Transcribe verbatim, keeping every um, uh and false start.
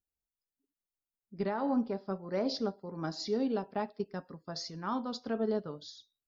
Grau en què afavoreix la formació i la pràctica professional dels treballadors.